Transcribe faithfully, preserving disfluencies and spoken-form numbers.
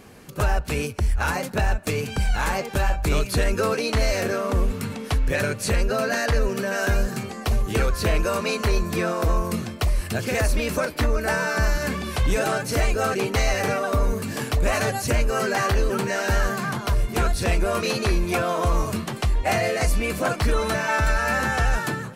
Papi, ay papi, ay papi, no tengo dinero, pero tengo la luna. Yo tengo mi niño, que es mi fortuna. Yo no tengo dinero, pero tengo la luna. Yo tengo mi niño, él es mi fortuna.